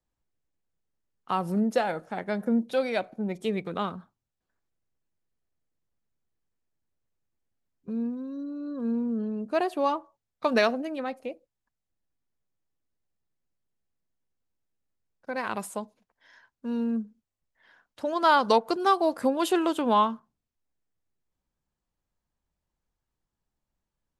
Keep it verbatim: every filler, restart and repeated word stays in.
아, 문자 역할. 약간 금쪽이 같은 느낌이구나. 음, 음, 음. 그래, 좋아. 그럼 내가 선생님 할게. 그래, 알았어. 음, 동훈아, 너 끝나고 교무실로 좀 와.